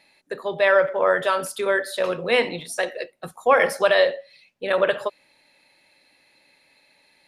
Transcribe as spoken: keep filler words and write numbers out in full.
the Colbert Report or Jon Stewart's show would win. You're just like, of course, what a, you know, what a